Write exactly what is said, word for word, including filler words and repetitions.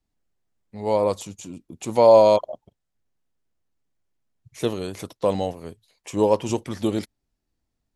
Voilà, tu, tu, tu vas. C'est vrai, c'est totalement vrai. Tu auras toujours plus de risques.